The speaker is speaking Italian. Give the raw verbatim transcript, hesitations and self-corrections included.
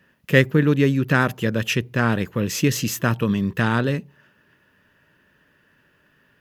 che è quello di aiutarti ad accettare qualsiasi stato mentale